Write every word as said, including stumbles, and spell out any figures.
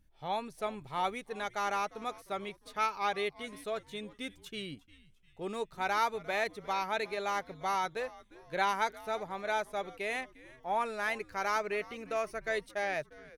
हम सम्भावित नकारात्मक समीक्षा आ रेटिंगसँ चिन्तित छी। कोनो खराब बैच बाहर गेलाक बाद ग्राहकसभ हमरा सभकेँ ऑनलाइन खराब रेटिंग दऽ सकैत छथि।